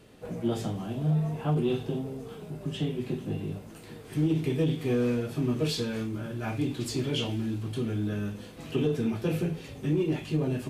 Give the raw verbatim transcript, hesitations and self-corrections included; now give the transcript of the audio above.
بلاصه معينه يحاول يخدم وكل شيء بالكتبه هي. حميد كذلك فما برشا لاعبين تونسيين رجعوا من البطوله البطولات المحترفه، مين نحكيو على